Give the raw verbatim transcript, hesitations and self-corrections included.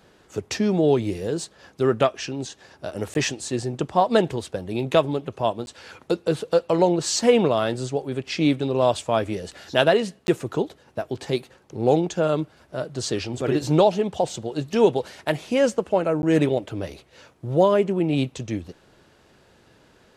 for two more years the reductions uh, and efficiencies in departmental spending, in government departments, uh, uh, along the same lines as what we've achieved in the last five years. Now, that is difficult. That will take long-term uh, decisions, but, but it's not impossible. It's doable. And here's the point I really want to make. Why do we need to do this?